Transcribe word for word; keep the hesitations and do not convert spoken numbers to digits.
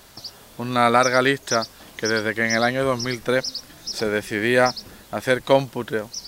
una larga lista que desde que en el año dos mil tres se decidía hacer cómputo